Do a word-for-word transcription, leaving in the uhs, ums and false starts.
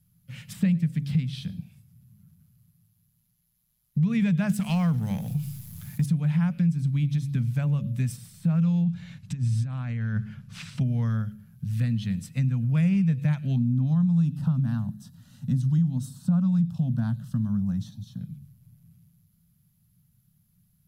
sanctification. I believe that that's our role. And so what happens is we just develop this subtle desire for vengeance. And the way that that will normally come out is we will subtly pull back from a relationship.